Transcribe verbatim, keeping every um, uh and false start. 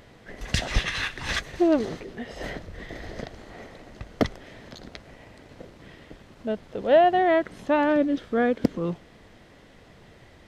Oh my goodness. But the weather outside is frightful.